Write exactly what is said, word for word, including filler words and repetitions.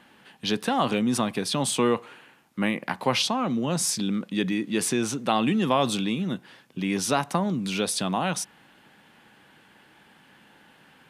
j'étais en remise en question sur mais à quoi je sers, moi, s'il il y a des, il y a ces, dans l'univers du lean, les attentes du gestionnaire,